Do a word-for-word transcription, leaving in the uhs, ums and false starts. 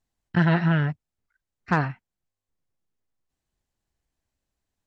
อ่าฮะอ่าฮะค่ะ